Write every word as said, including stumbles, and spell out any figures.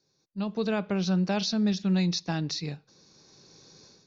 No podrà presentar-se més d'una instància.